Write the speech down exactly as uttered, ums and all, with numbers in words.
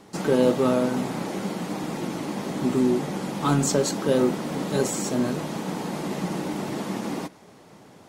subscriber do unsubscribe this channel.